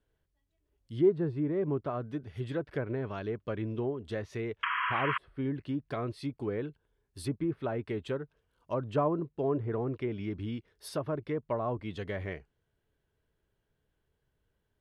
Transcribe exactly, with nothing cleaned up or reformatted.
یہ جزیرے متعدد ہجرت کرنے والے پرندوں جیسے ہارسفیلڈ کی کانسی کوئل، زپی فلائی کیچر اور جاون پونڈ ہیرون کے لیے بھی سفر کے پڑاؤ کی جگہ ہیں۔